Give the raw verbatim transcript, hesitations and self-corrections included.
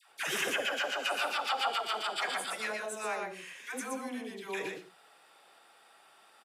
Kannst du nicht anders sagen. Ich bin so müde, die Idiot.